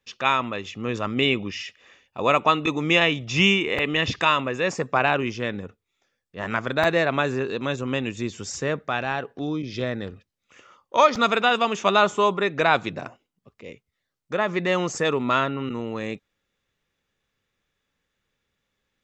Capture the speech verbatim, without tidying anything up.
cambas, meus amigos. Agora, quando digo minha I D, é minhas cambas, é separar o gênero. Na verdade, era mais, mais ou menos isso, separar o gênero. Hoje, na verdade, vamos falar sobre grávida. Ok. Grávida é um ser humano, não é?